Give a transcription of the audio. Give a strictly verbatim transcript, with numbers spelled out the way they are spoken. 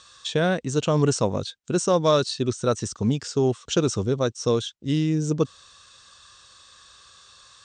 się i zacząłem rysować. Rysować ilustracje z komiksów, przerysowywać coś i zobaczyłem